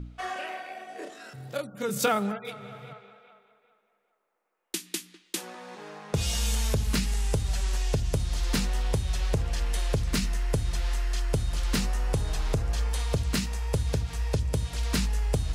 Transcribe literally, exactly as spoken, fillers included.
A good song, right?